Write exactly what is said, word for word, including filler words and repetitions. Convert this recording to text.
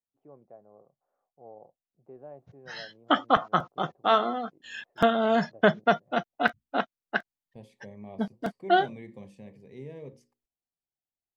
器みたいのをデザインするのが日本人の確かにまあ作るのは無理かもしれないけど エーアイ を